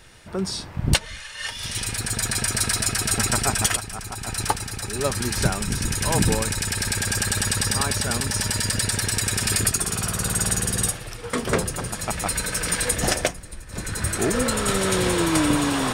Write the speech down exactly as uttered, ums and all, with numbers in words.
Happens. Lovely sounds. Oh boy. Nice sounds. Ooh.